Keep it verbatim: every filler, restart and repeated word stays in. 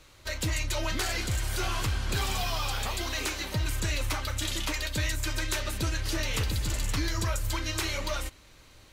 They can't go and make some noise. I wanna hear you from the stands. Competition can't advance cause they never stood a chance. Hear us when you're near us.